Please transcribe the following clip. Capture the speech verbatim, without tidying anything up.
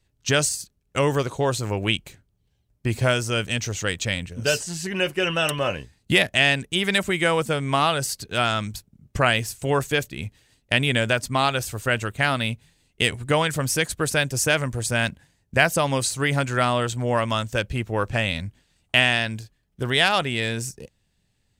just over the course of a week because of interest rate changes. That's a significant amount of money. Yeah, and even if we go with a modest um, price, four hundred fifty dollars, and, you know, that's modest for Frederick County, it going from six percent to seven percent, that's almost three hundred dollars more a month that people are paying. And the reality is